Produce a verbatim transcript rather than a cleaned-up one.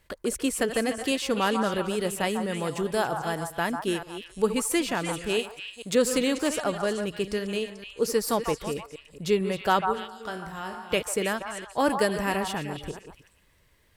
اس کی سلطنت کے شمال مغربی رسائی میں موجودہ افغانستان کے وہ حصے شامل تھے جو سیلیوکس اول نکیٹر نے اسے سونپے تھے، جن میں کابل، قندھار، ٹیکسلا اور گندھارا شامل تھے۔